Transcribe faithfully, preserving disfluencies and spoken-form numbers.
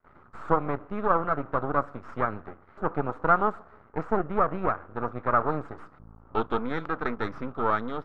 sometido a una dictadura asfixiante. Lo que mostramos es el día a día de los nicaragüenses. Otoniel, de treinta y cinco años,